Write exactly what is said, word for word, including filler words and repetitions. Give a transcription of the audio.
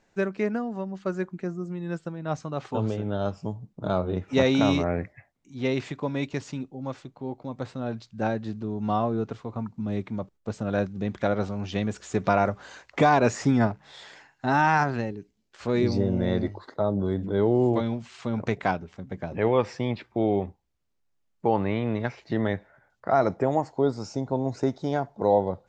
fizeram o quê? Não, vamos fazer com que as duas meninas também nasçam da força. Também nasçam. Ah, velho, E aí, sacanagem. e aí ficou meio que assim, uma ficou com uma personalidade do mal e outra ficou com meio que uma personalidade do bem, porque elas eram gêmeas que se separaram. Cara, assim, ó. Ah, velho. Foi um, Genérico, tá doido. foi Eu, um, foi um pecado, foi um pecado. eu assim, tipo, pô, nem, nem assisti, mas, cara, tem umas coisas assim que eu não sei quem aprova.